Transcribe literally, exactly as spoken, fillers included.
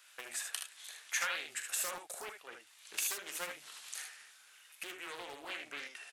things change so quickly. As soon as they give you a little wind beat,